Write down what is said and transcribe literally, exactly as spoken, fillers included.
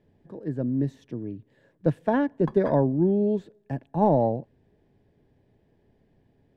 is a mystery. The fact that there are rules at all